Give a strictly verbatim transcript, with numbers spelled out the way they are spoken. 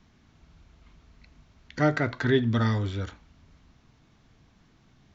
как открыть браузер